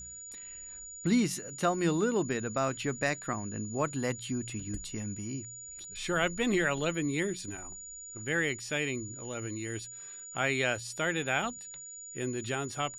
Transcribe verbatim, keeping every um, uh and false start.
Please tell me a little bit about your background and what led you to U T M B. Sure. I've been here eleven years now. A very exciting eleven years. I uh, started out in the Johns Hopkins